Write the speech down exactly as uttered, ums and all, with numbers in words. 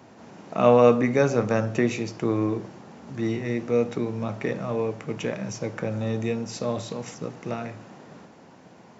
our biggest advantage is to be able to market our project as A Canadian source of supply